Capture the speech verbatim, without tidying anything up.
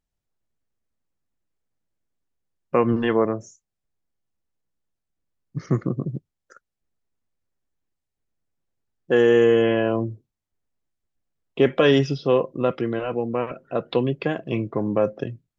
Omnívoros. Eh, ¿Qué país usó la primera bomba atómica en combate?